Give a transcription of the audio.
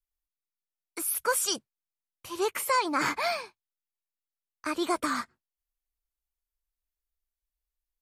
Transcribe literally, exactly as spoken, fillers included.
少し、照れくさいな。ありがとう。